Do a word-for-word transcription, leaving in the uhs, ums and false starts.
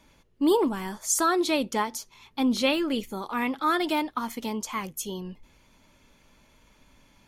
Meanwhile, Sanjay Dutt and Jay Lethal are an on-again, off-again tag team.